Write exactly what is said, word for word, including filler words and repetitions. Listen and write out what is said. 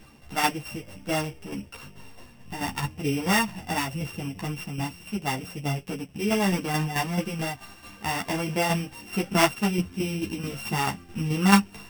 radi-se delitelj aprila, razmišljamo u kom su meseci, dvadeset devetog aprila, nedelja omladine. Ovaj dan će proslaviti i mi sa njima,